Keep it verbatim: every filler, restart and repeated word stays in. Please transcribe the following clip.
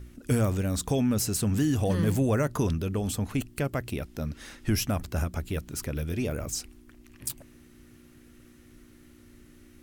överenskommelse som vi har mm. med våra kunder, de som skickar paketen, hur snabbt det här paketet ska levereras.